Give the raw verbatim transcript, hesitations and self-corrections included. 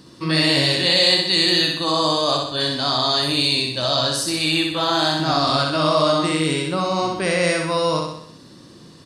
मेरे दिल को अपना ही दासी बना लो, दिलों पे वो